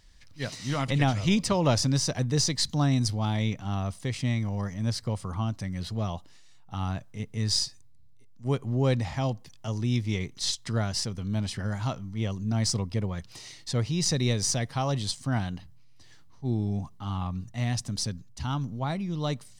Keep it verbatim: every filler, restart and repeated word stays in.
Yeah, you don't have to. And now he told us, and this uh, this explains why uh, fishing, or in this go for hunting as well, uh, is would would help alleviate stress of the ministry, or be a nice little getaway. So he said he has a psychologist friend who um, asked him, said, "Tom, why do you like